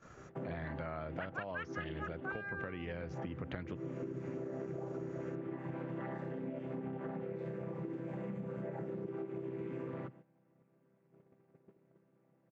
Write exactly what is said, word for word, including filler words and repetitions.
And uh, that's all I was saying, is that Cole Perfetti has the potential.